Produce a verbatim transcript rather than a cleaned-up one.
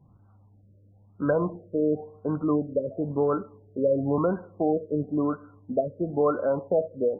Men's sports include basketball, while women's sports include basketball and softball.